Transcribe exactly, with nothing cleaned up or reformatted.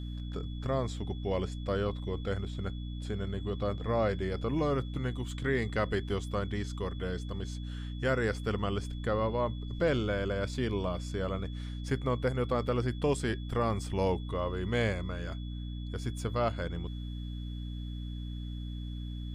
transsukupuoliset tai jotkut on tehnyt sinne, sinne niinku jotain raidia, että on löydetty niinku screen capit jostain Discordeista, missä järjestelmällisesti käydään vaan pelleille ja chillaa siellä, niin sit ne on tehnyt jotain tällaisia tosi transloukkaavia meemejä, ja sit se väheni, mut